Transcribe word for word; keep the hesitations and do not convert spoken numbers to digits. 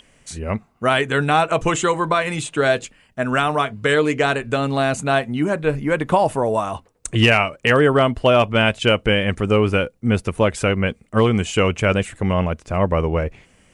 Yeah. Right? They're not a pushover by any stretch, and Round Rock barely got it done last night, and you had to you had to call for a while. Yeah, area round playoff matchup, and for those that missed the flex segment early in the show, Chad, thanks for coming on Light the Tower, by the way.